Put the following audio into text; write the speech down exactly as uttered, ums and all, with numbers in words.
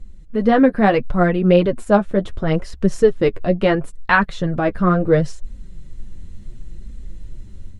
The Democratic Party made its suffrage plank specific against action by Congress.